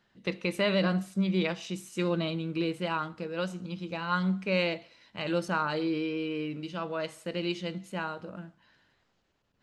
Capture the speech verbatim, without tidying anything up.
perché severance significa scissione in inglese anche, però significa anche, eh, lo sai, diciamo essere licenziato. eh.